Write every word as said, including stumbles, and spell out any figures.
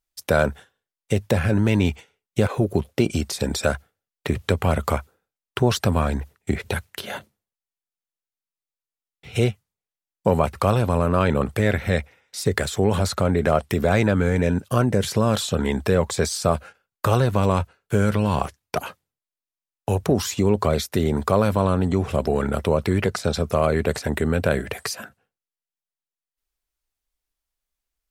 että hän meni ja hukutti itsensä, tyttöparka, tuosta vain yhtäkkiä. He ovat Kalevalan Ainon perhe sekä sulhaskandidaatti Väinämöinen Anders Larssonin teoksessa Kalevala förlåta. Opus julkaistiin Kalevalan juhlavuonna tuhatyhdeksänsataayhdeksänkymmentäyhdeksän.